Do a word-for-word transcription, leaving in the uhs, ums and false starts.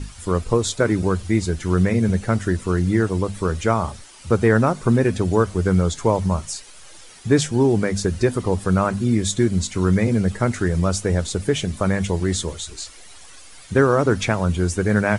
for a post-study work visa to remain in the country for a year to look for a job, but they are not permitted to work within those twelve months. This rule makes it difficult for non-E U students to remain in the country unless they have sufficient financial resources. There are other challenges that international